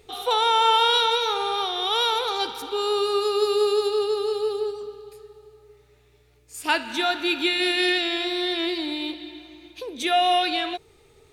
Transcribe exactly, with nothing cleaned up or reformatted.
صد جا دیگه جای